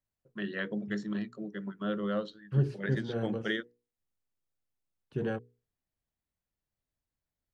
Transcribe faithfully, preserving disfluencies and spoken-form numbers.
Me llega como que esa imagen como que muy madrugados y Pues, pues pobrecitos nada con más, frío. yo nada